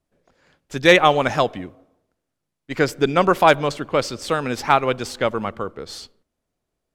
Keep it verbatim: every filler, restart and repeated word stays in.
Today, I want to help you, because the number five most requested sermon is, how do I discover my purpose?